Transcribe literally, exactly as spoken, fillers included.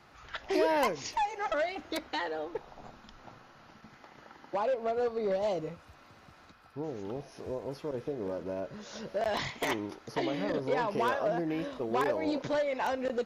Yes! Right at him. Why didn't it run over your head? Hmm, let's, let's really think about that. Hmm, so my head was yeah, located why, underneath the wheel. Why were you playing under the